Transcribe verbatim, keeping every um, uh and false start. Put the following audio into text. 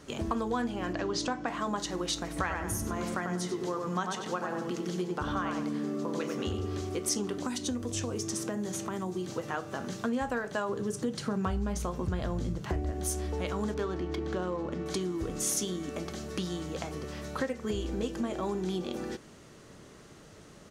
On the one hand, I was struck by how much I wished my friends, my friends who were much of what I would be leaving behind, were with me. It seemed a questionable choice to spend this final week without them. On the other, though, it was good to remind myself of my own independence, my own ability to go and do and see and be and critically make my own meaning.